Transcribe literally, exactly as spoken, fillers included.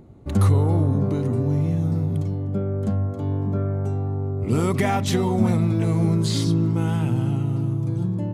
Cold bitter wind, look out your window and smile.